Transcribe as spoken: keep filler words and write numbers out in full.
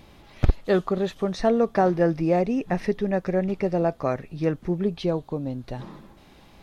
El corresponsal local del diari ha fet una crònica de l'acord i el públic ja ho comenta.